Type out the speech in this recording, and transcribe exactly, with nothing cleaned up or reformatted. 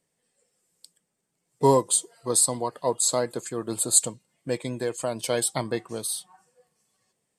Burghs were somewhat outside the feudal system, making their franchise ambiguous.